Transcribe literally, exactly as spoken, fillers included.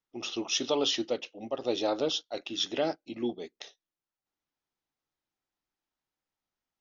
Construcció de les ciutats bombardejades Aquisgrà i Lübeck.